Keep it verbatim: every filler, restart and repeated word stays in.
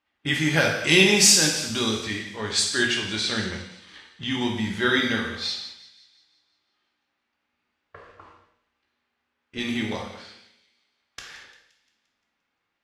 If you have any sensibility or spiritual discernment, you will be very nervous. In he walks.